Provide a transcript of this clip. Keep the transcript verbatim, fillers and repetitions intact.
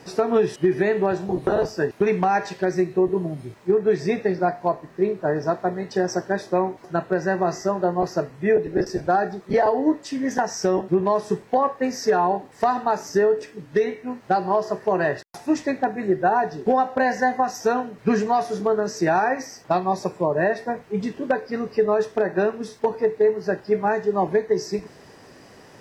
Estamos vivendo as mudanças climáticas em todo o mundo. E um dos itens da COP trinta é exatamente essa questão da preservação da nossa biodiversidade e a utilização do nosso potencial farmacêutico dentro da nossa floresta. Sustentabilidade com a preservação dos nossos mananciais, da nossa floresta e de tudo aquilo que nós pregamos, porque temos aqui mais de noventa e cinco